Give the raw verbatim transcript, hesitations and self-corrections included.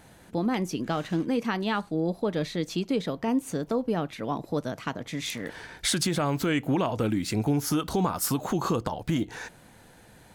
伯曼警告称，内塔尼亚胡或者是其对手甘茨都不要指望获得他的支持。世界上最古老的旅行公司托马斯·库克倒闭。